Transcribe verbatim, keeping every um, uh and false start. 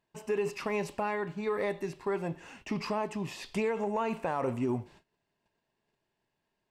that has transpired here at this prison to try to scare the life out of you.